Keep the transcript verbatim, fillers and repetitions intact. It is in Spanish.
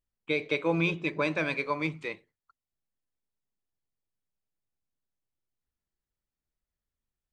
¿Qué, qué comiste? Cuéntame, ¿qué comiste?